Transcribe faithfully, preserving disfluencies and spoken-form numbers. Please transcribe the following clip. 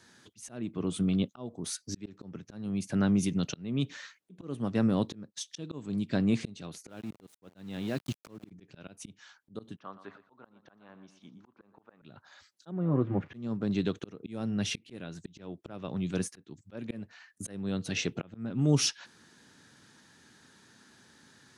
Podpisali porozumienie AUKUS z Wielką Brytanią i Stanami Zjednoczonymi i porozmawiamy o tym, z czego wynika niechęć Australii do składania jakichkolwiek deklaracji dotyczących ograniczania emisji dwutlenku węgla. A moją rozmówczynią będzie dr Joanna Siekiera z Wydziału Prawa Uniwersytetu w Bergen, zajmująca się prawem mórz.